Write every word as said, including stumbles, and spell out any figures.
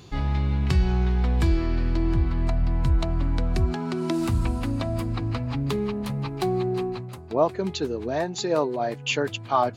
Welcome to the Lansdale Life Church Podcast.